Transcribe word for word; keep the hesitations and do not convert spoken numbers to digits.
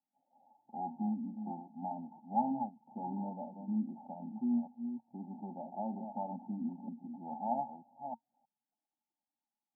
or B equals minus one. So we know that B is sine t. So we can say that either sine t is equal to a half,